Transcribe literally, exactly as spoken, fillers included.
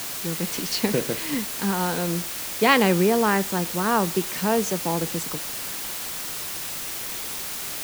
yoga teacher. um, yeah, and I realized like, wow, because of all the physical